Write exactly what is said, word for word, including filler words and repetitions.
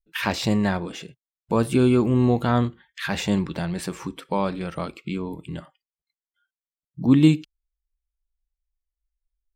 خشن نباشه. بازیای اون موقع هم خشن بودن مثل فوتبال یا راگبی و اینا. گولیک